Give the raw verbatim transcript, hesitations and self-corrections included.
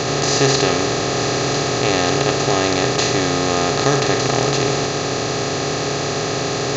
system and applying it to uh, car technology.